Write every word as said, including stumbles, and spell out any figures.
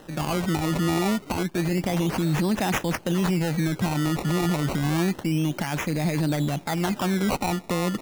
Dados mais não faz presumo que a gente junte as forças pelo desenvolvimento realmente de uma região, que no caso seria a região da Ibiapaba, mas como do estado todo,